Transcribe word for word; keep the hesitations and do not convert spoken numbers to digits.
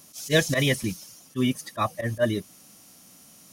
There's Mary asleep, twixt cup and the lip.